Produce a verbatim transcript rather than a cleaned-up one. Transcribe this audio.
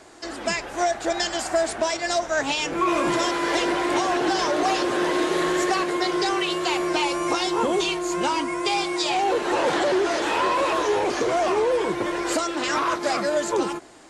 Back for a tremendous first bite and overhand. Oh no, wait! Stockman, don't eat that bagpipe. It's not dead yet. Somehow McGregor is caught.